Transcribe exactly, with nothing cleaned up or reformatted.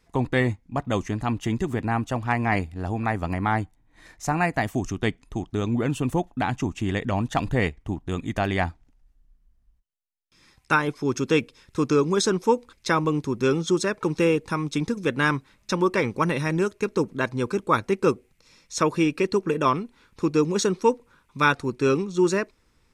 Conte bắt đầu chuyến thăm chính thức Việt Nam trong hai ngày là hôm nay và ngày mai. Sáng nay tại Phủ Chủ tịch, Thủ tướng Nguyễn Xuân Phúc đã chủ trì lễ đón trọng thể Thủ tướng Italia. Tại Phủ Chủ tịch, Thủ tướng Nguyễn Xuân Phúc chào mừng Thủ tướng Giuseppe Conte thăm chính thức Việt Nam trong bối cảnh quan hệ hai nước tiếp tục đạt nhiều kết quả tích cực. Sau khi kết thúc lễ đón, Thủ tướng Nguyễn Xuân Phúc và Thủ tướng Giuseppe